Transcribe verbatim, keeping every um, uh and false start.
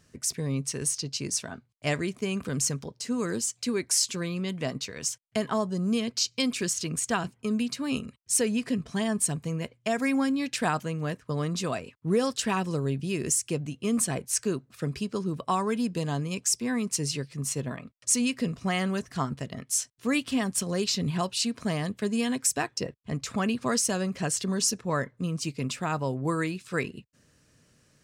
experiences to choose from. Everything from simple tours to extreme adventures and all the niche, interesting stuff in between. So you can plan something that everyone you're traveling with will enjoy. Real traveler reviews give the inside scoop from people who've already been on the experiences you're considering. So you can plan with confidence. Free cancellation helps you plan for the unexpected. And twenty-four seven customer support means you can travel worry-free.